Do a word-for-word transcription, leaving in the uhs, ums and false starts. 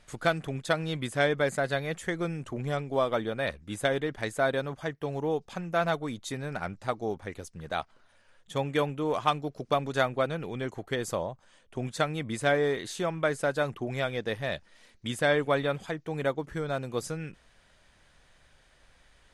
북한 동창리 미사일 발사장의 최근 동향과 관련해 미사일을 발사하려는 활동으로 판단하고 있지는 않다고 밝혔습니다. 정경두 한국 국방부 장관은 오늘 국회에서 동창리 미사일 시험 발사장 동향에 대해 미사일 관련 활동이라고 표현하는 것은